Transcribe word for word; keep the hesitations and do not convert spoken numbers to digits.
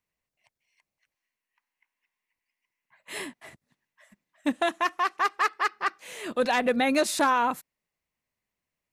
Und eine Menge Schaf.